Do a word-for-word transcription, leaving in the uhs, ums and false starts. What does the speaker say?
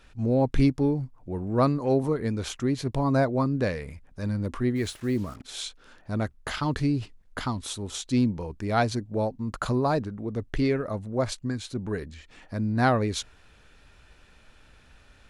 More people were run over in the streets upon that one day than in the previous three months, and a county council steamboat, the Isaac Walton, collided with a pier of Westminster Bridge and narrowly